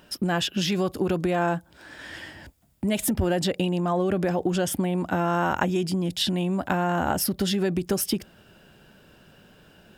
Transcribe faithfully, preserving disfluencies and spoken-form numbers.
náš život urobia, nechcem povedať, že iným, ale urobia ho úžasným a, a jedinečným a sú to živé bytosti.